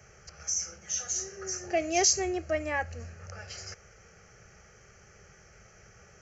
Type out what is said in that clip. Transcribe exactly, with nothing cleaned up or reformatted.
конечно непонятно